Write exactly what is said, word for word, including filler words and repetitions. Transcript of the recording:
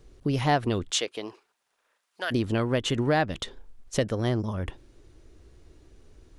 "We have no chicken, not even a wretched rabbit," said the landlord.